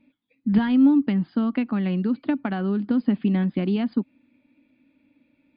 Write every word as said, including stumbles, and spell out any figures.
Diamond pensó que con la industria para adultos se financiaría su